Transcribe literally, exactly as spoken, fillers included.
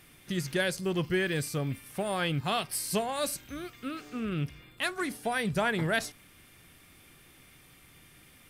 these guys a little bit in some fine hot sauce. Mm-mm-mm. Every fine dining restaurant